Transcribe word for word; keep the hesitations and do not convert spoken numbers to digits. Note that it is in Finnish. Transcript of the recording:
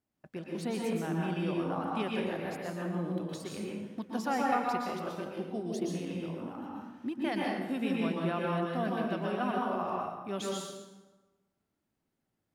pilkku seitsemän miljoonaa tietojärjestelmän muutoksiin, mutta sai kaksitoista pilkku kuusi miljoonaa. Miten hyvinvointialueen toiminta voi alkaa, jos